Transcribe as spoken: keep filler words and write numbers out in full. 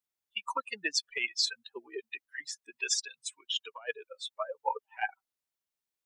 He quickened his pace until we had decreased the distance which divided us by about half.